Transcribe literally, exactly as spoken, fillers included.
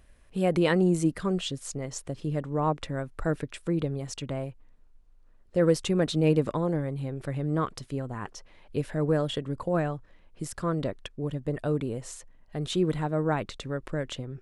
He had the uneasy consciousness that he had robbed her of perfect freedom yesterday. There was too much native honor in him for him not to feel that, if her will should recoil, his conduct would have been odious, and she would have a right to reproach him.